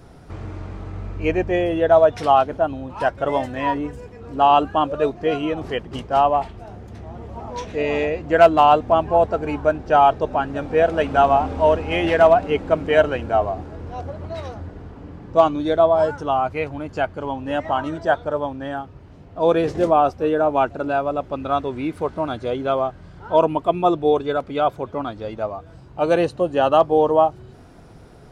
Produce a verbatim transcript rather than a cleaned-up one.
ਇਹਦੇ ਤੇ ਜਿਹੜਾ ਵਾ ਚਲਾ ਕੇ ਤੁਹਾਨੂੰ ਚੈੱਕ ਕਰਵਾਉਂਦੇ ਆ ਜੀ। ਲਾਲ ਪੰਪ ਦੇ ਉੱਤੇ ਹੀ ਇਹਨੂੰ ਫਿੱਟ ਕੀਤਾ ਵਾ ਤੇ ਜਿਹੜਾ ਲਾਲ ਪੰਪ ਉਹ ਤਕਰੀਬਨ ਚਾਰ ਤੋਂ ਪੰਜ ਐਂਪੀਅਰ ਲੈਂਦਾ ਵਾ ਔਰ ਇਹ ਜਿਹੜਾ ਵਾ ਇੱਕ ਐਂਪੀਅਰ ਲੈਂਦਾ ਵਾ। ਤੁਹਾਨੂੰ ਜਿਹੜਾ ਵਾ ਇਹ ਚਲਾ ਕੇ ਹੁਣੇ ਚੈੱਕ ਕਰਵਾਉਂਦੇ ਆ, ਪਾਣੀ ਵੀ ਚੈੱਕ ਕਰਵਾਉਂਦੇ ਆ ਔਰ ਇਸ ਦੇ ਵਾਸਤੇ ਜਿਹੜਾ ਵਾਟਰ ਲੈਵਲ ਆ ਪੰਦਰਾਂ ਤੋਂ ਵੀਹ ਫੁੱਟ ਹੋਣਾ ਚਾਹੀਦਾ ਵਾ ਔਰ ਮੁਕੰਮਲ ਬੋਰ ਜਿਹੜਾ ਪੰਜਾਹ ਫੁੱਟ ਹੋਣਾ ਚਾਹੀਦਾ ਵਾ। ਅਗਰ ਇਸ ਤੋਂ ਜ਼ਿਆਦਾ ਬੋਰ ਵਾ